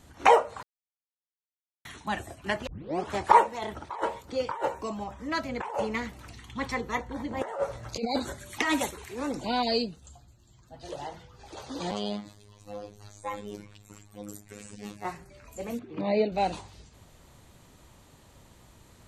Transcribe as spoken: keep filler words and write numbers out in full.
Bueno, la tía que acaba de ver que como no tiene piscina, muestra el bar, pupi, vaya. Cállate, ay. Muestra el bar. Ahí. Salir. Ah, de mentira. Ahí el bar.